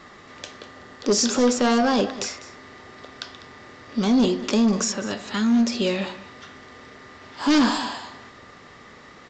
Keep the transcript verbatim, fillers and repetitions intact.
This is a place that I liked. Many things have I found here.